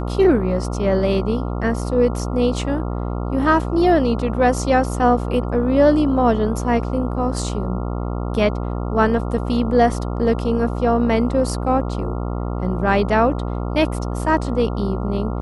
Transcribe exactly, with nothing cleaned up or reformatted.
Curious, dear lady, as to its nature, you have merely to dress yourself in a really modern cycling costume, get one of the feeblest looking of your men to escort you, and ride out next Saturday evening